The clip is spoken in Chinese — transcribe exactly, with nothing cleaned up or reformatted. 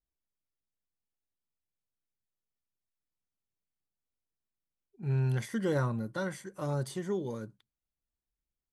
嗯，是这样的，但是呃，其实我